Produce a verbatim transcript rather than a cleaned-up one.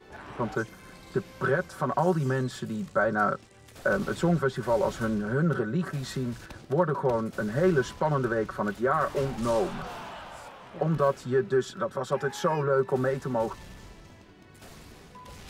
Want de, de pret van al die mensen die bijna um, het Songfestival als hun, hun religie zien, worden gewoon een hele spannende week van het jaar ontnomen. Ja. Omdat je dus, dat was altijd zo leuk om mee te mogen.